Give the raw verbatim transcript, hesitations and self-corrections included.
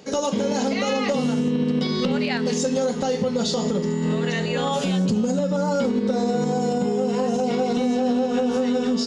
Todos te dejan, te abandonan. Gloria. El Señor está ahí por nosotros. Gloria a Dios. Tú me levantas.